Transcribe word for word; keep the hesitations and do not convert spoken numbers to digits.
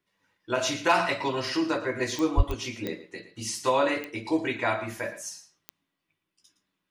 La città è conosciuta per le sue motociclette, pistole e copricapi Fez.